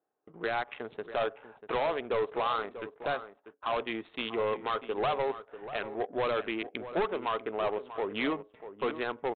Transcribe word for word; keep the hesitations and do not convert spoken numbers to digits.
reactions and start drawing those lines to test how do you see your market levels and what are the important market levels for you. For example,